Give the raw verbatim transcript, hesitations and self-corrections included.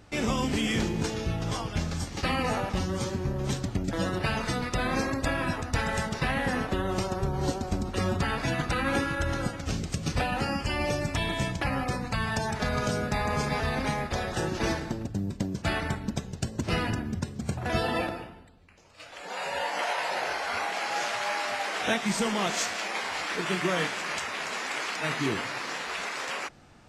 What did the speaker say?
Thank you so much. It's been great. Thank you.